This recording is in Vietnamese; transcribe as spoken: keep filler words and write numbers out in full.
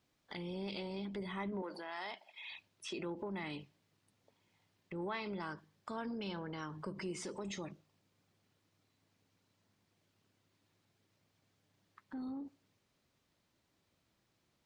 Ê, ê, bây giờ hai một rồi đấy. Chị đố câu này. Đố em là con mèo nào cực kỳ sợ con chuột? Ừ.